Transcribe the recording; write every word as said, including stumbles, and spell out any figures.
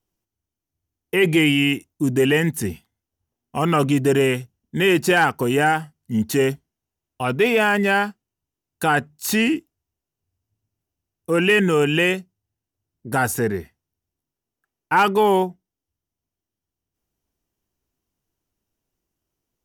egeghị udele ntị. Ọ nọgidere na-eche akụ ya nche. Ọ dịghị anya ka chi ole na ole gasịrị. Agụụ